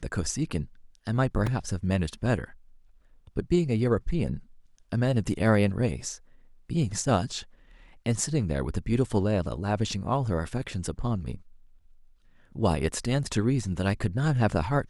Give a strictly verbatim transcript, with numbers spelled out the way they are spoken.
the Kosekin, I might perhaps have managed better. But being a European, a man of the Aryan race, being such, and sitting there with the beautiful Layla lavishing all her affections upon me, why, it stands to reason that I could not have the heart